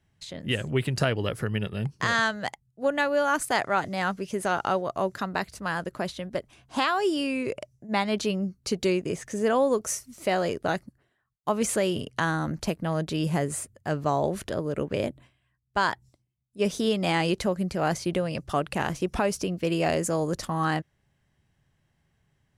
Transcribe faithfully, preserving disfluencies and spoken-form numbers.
Yeah, we can table that for a minute then. Yeah. Um, well, no, we'll ask that right now because I, I, I'll come back to my other question. But how are you managing to do this? Because it all looks fairly like obviously um, technology has evolved a little bit, but you're here now, you're talking to us, you're doing a podcast, you're posting videos all the time.